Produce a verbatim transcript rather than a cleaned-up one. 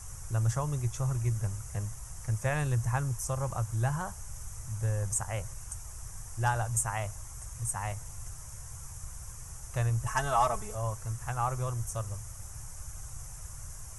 لما شاومينج اتشهر جدا كان كان فعلا الامتحان متسرب قبلها بساعات، لا لا بساعات بساعات كان امتحان العربي اه كان امتحان العربي هو اللي متسرب.